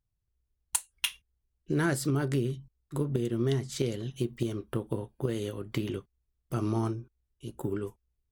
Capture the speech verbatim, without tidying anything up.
Nas magi gubedo me acel i piem tuko gweyo odilo pa mon i kulu.